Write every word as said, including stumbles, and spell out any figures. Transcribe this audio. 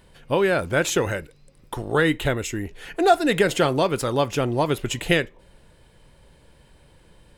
Oh, yeah. That show had great chemistry. And nothing against Jon Lovitz. I love Jon Lovitz, but you can't